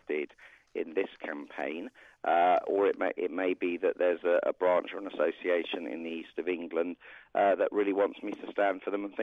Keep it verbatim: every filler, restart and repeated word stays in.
did in this campaign, uh, or it may, it may be that there's a, a branch or an association in the east of England uh, that really wants me to stand for them and think